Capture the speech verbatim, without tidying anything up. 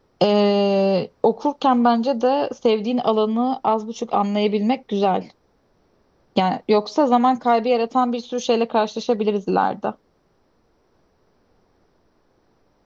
Ee, okurken bence de sevdiğin alanı az buçuk anlayabilmek güzel. Yani yoksa zaman kaybı yaratan bir sürü şeyle karşılaşabiliriz ileride.